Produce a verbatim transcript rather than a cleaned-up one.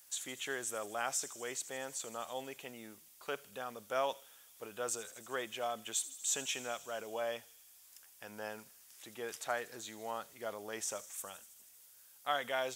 This feature is the elastic waistband, so not only can you clip down the belt, but it does a, a great job just cinching up right away. And then to get it tight as you want, you got to lace up front. All right, guys.